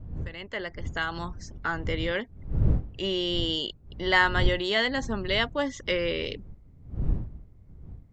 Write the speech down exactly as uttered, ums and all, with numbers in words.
diferente a la que estábamos anterior y la mayoría de la asamblea pues eh,